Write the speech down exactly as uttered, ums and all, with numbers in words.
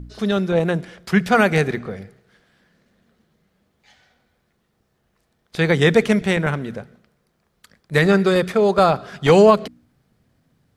구 년도에는 불편하게 해드릴 거예요. 저희가 예배 캠페인을 합니다. 내년도의 표가 여호와께